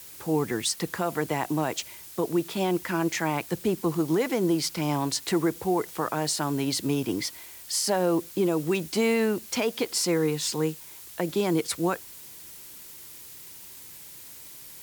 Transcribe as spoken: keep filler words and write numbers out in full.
porters to cover that much, but we can contract the people who live in these towns to report for us on these meetings. So, you know, we do take it seriously. Again, it's what